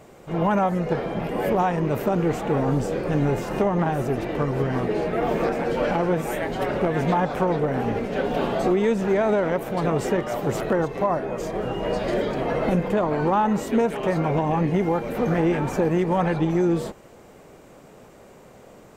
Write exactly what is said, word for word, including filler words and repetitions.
We want them to fly in the thunderstorms in the storm hazards program. I was, that was my program. We used the other F one oh six for spare parts until Ron Smith came along. He worked for me and said he wanted to use